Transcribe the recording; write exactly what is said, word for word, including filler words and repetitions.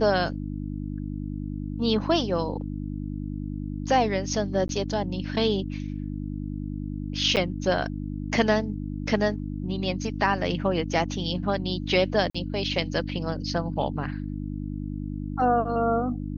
的你会有在人生的阶段，你会选择，可能可能你年纪大了以后有家庭以后，你觉得你会选择平稳生活吗？呃，